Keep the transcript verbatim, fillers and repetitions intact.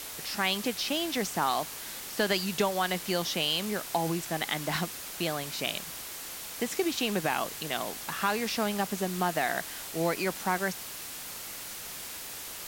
trying to change yourself so that you don't want to feel shame, you're always going to end up feeling shame. This could be shame about, you know, how you're showing up as a mother or your progress